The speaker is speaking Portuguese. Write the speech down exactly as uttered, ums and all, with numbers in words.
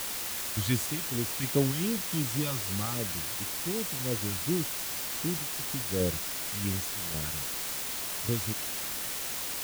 Os discípulos ficam entusiasmados e contam a Jesus tudo o que fizeram e ensinaram.